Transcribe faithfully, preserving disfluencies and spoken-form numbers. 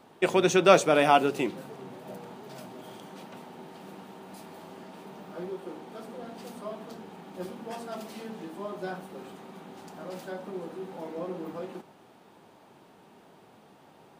خودشو داشت برای هر دو تیم.